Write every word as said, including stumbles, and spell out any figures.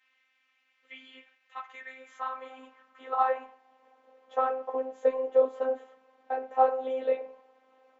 Read Takiri Sami Pillai, Chan Kun Singh Joseph, and Tan Li Ling.